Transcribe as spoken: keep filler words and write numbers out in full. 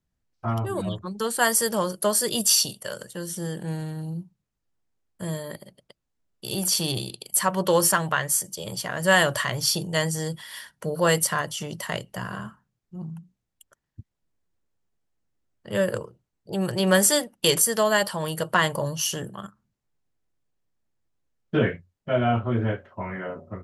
因为我们啊，好像都算是都都是一起的，就是嗯嗯一起差不多上班时间下班，虽然有弹性，但是不会差距太大。嗯，因为你们你们是也是都在同一个办公室吗？对，大家会在同一个办